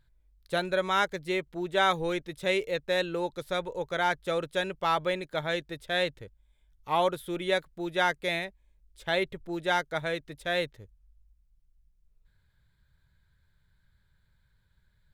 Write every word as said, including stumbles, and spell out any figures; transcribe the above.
चन्द्रमाक जे पूजा होइत छै एतय लोकसब ओकरा चौरचन पाबनि कहैत छथि आओर सूर्यक पूजाकेँ छठि पूजा कहैत छथि।